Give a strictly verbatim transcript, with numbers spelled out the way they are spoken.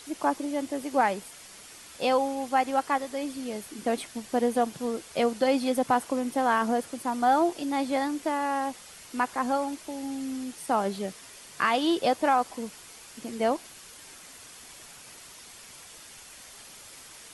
e quatro jantas iguais. Eu vario a cada dois dias. Então, tipo, por exemplo, eu dois dias eu passo comendo, sei lá, arroz com salmão e na janta macarrão com soja. Aí eu troco, entendeu?